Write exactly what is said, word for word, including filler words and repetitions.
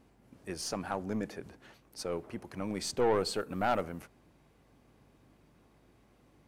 is somehow limited. So people can only store a certain amount of information.